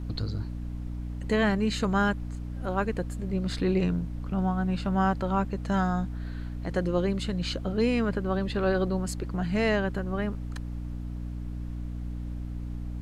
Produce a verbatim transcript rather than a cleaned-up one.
הזה? תראה, אני שומעת רק את הצדדים השליליים. כלומר, אני שומעת רק את, ה, את הדברים שנשארים, את הדברים שלא ירדו מספיק מהר, את הדברים...